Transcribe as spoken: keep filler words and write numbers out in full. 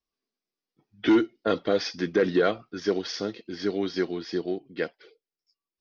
deux impasse des Dahlias, zéro cinq, zéro zéro zéro Gap